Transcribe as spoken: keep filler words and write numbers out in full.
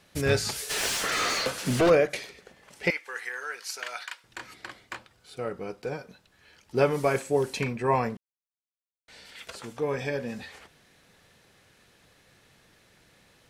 This Blick paper here, it's uh sorry about that, eleven by fourteen drawing. So we'll go ahead and